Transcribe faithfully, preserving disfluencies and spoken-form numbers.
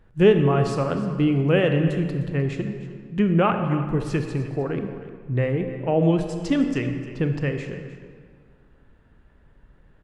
Then, my son, being led into temptation, do not you persist in courting, nay, almost tempting temptation.